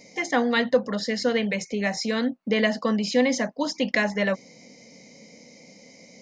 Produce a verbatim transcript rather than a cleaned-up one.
Gracias a un alto proceso de investigación de las condiciones acústicas de la